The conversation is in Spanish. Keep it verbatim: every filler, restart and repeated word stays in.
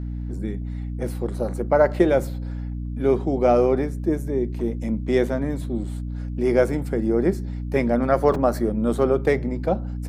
es de esforzarse para que las, los jugadores desde que empiezan en sus ligas inferiores tengan una formación no solo técnica,